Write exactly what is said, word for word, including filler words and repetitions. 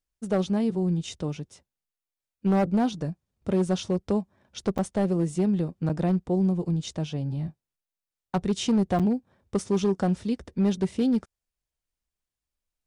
должна его уничтожить. Но однажды произошло то, что поставило Землю на грань полного уничтожения. А причиной тому послужил конфликт между Фениксом